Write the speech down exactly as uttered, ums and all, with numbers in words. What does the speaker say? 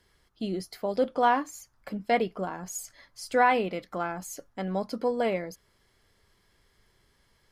He used folded glass, confetti glass, striated glass, and multiple layers.